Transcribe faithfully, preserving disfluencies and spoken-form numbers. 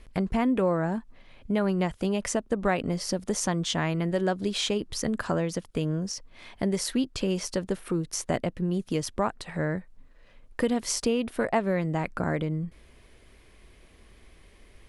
And Pandora, knowing nothing except the brightness of the sunshine and the lovely shapes and colors of things, and the sweet taste of the fruits that Epimetheus brought to her, could have stayed forever in that garden.